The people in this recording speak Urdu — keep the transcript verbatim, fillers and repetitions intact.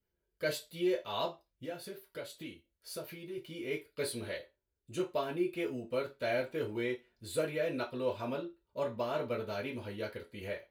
کشتیِ آب یا صرف کشتی سفینے کی ایک قسم ہے جو پانی کے اوپر تیرتے ہوئے ذریعۂ نقل و حمل اور بار برداری مہیا کرتی ہے۔